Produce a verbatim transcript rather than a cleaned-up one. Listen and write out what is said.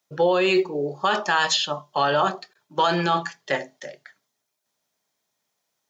bolygó hatása alatt vannak tettek.